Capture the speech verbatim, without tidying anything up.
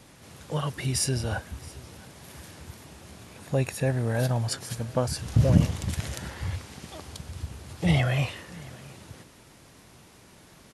little pieces of flakes everywhere. That almost looks like a busted point. Anyway.